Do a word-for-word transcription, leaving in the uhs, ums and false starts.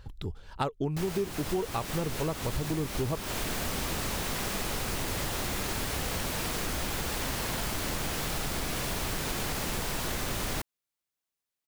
তো আর অন্যদের উপর আপনার বলা কথাগুলোর প্রভাব